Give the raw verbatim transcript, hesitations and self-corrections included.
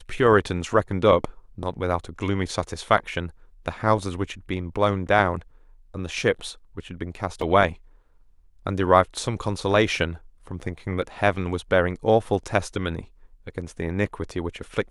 The Puritans reckoned up, not without a gloomy satisfaction, the houses which had been blown down, and the ships which had been cast away, and derived some consolation from thinking that heaven was bearing awful testimony against the iniquity which afflicted